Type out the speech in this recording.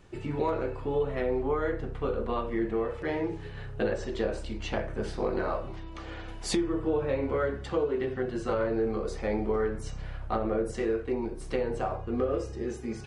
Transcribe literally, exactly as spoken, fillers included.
If you want a cool hangboard to put above your door frame, then I suggest you check this one out. Super cool hangboard, totally different design than most hangboards. Um, I would say the thing that stands out the most is these